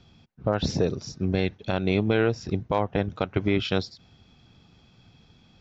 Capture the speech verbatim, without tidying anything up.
Parcells made numerous important contributions.